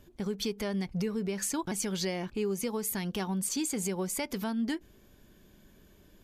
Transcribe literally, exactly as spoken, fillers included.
rue piétonne de rue Berceau à Surgères et au zéro cinq quarante-six zéro sept vingt-deux